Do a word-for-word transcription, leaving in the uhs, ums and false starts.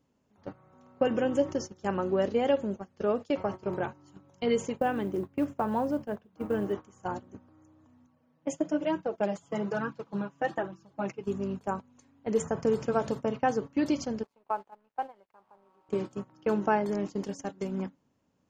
Quel bronzetto si chiama Guerriero con quattro occhi e quattro braccia ed è sicuramente il più famoso tra tutti i bronzetti sardi. È stato creato per essere donato come offerta verso qualche divinità ed è stato ritrovato per caso più di centocinquanta anni fa nelle campagne di Teti, che è un paese nel centro Sardegna.